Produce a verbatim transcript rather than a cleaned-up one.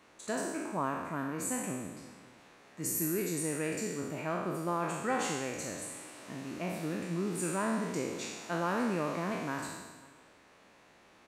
doesn't require primary settlement. The sewage is aerated with the help of large brush aerators, and the effluent moves around the ditch, allowing the organic matter